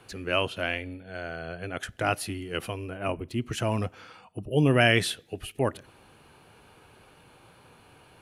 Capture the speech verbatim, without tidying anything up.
en welzijn uh, en acceptatie van L G B T-personen, op onderwijs, op sport.